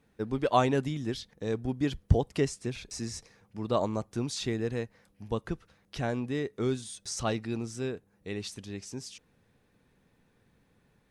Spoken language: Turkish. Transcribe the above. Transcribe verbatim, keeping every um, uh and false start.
Bu bir ayna değildir. Bu bir podcast'tir. Siz burada anlattığımız şeylere bakıp kendi öz saygınızı eleştireceksiniz.